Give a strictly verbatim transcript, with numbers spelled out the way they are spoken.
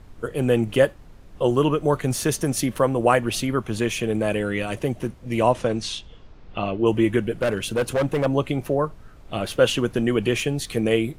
and then get a little bit more consistency from the wide receiver position in that area, I think that the offense uh, will be a good bit better. So that's one thing I'm looking for, uh, especially with the new additions. Can they